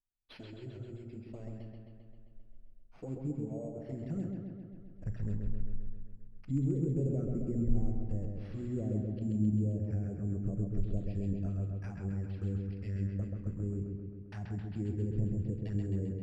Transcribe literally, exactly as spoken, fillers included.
And you know, you can find four people all at the same time. Excellent. You've written a bit about the impact that free I S P media has on the public perception of avalanche risk and subsequently average gears and attempting to emulate